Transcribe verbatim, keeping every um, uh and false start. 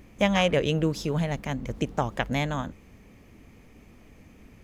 ยังไงเดี๋ยวอิงดูคิวให้ละกันเดี๋ยวติดต่อกลับแน่นอน